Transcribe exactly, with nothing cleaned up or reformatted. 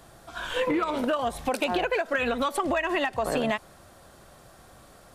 Los dos, porque quiero que los prueben. Los dos son buenos en la cocina.